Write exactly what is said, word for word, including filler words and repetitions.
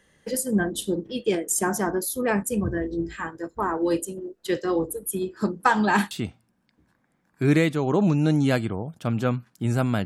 就是能存一点小小的数量进我的银行的话，我已经觉得我自己很棒啦。의례적으로 묻는 이야기로 점점 인사말